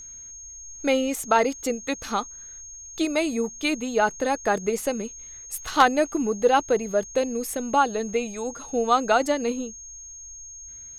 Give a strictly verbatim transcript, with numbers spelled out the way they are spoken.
ਮੈਂ ਇਸ ਬਾਰੇ ਚਿੰਤਤ ਹਾਂ ਕੀ ਮੈਂ ਯੂਕੇ ਦੀ ਯਾਤਰਾ ਕਰਦੇ ਸਮੇਂ ਸਥਾਨਕ ਮੁਦਰਾ ਪਰਿਵਰਤਨ ਨੂੰ ਸੰਭਾਲਣ ਦੇ ਯੋਗ ਹੋਵਾਂਗਾ ਜਾਂ ਨਹੀਂ।